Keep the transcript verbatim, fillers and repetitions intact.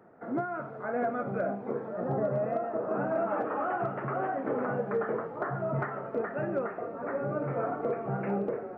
مات عليها مبدأ